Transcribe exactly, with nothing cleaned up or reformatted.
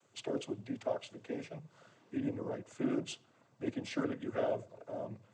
It starts with detoxification, eating the right foods, making sure that you have um,